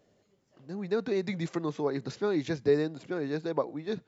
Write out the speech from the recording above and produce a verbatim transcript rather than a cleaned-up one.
then we never do anything different also what if the smell is just there then the smell is just there but we just